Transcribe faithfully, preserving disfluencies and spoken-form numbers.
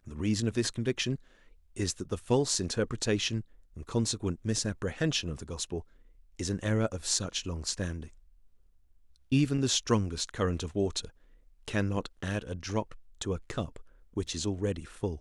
And the reason of this conviction is that the false interpretation and consequent misapprehension of the gospel is an error of such long standing. Even the strongest current of water cannot add a drop to a cup which is already full.